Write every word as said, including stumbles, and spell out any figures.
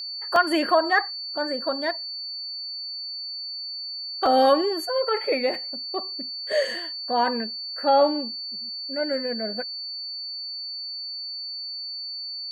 Con gì khôn nhất? Con gì khôn nhất? Không, sao con khỉ này? Con không. No, no, no, no.